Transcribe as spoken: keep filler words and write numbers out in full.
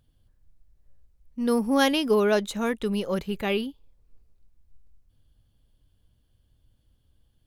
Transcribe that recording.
নোহোৱানে গৌৰঝৰ তুমি অধিকাৰী?